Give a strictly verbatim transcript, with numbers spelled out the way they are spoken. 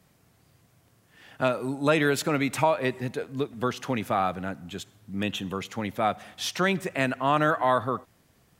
Uh, later, it's going to be taught, it, it, look, verse twenty-five, and I just mentioned verse twenty-five. Strength and honor are her